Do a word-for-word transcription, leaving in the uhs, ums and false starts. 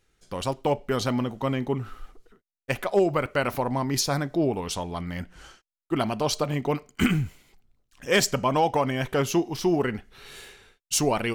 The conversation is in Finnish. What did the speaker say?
toisaalta Toppi on semmoinen, kuka niin kuin ehkä overperformaa, missä hänen kuuluisi olla, niin kyllä mä tosta niin kuin Esteban Oconin ehkä su- suurin suoriutuminen